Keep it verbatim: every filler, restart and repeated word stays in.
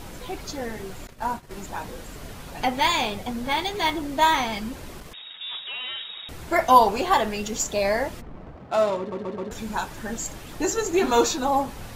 Pictures. Oh, these fabulous. And then, and then, and then, and then. For, oh, we had a major scare. Oh, do, do, do, do we have first? This was the emotional